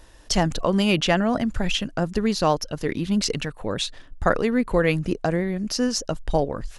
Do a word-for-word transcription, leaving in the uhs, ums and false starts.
attempt only a general impression of the result of their evening's intercourse, partly recording the utterances of Polwarth.